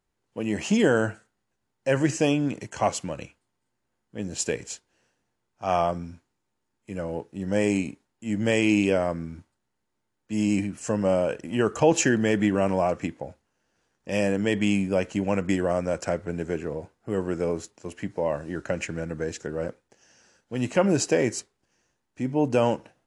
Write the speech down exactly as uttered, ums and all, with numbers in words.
When you're here, everything, it costs money in the States. Um, you know, you may, you may um, be from a, your culture may be around a lot of people. And it may be like you want to be around that type of individual, whoever those those people are, your countrymen are basically, right? When you come to the States, people don't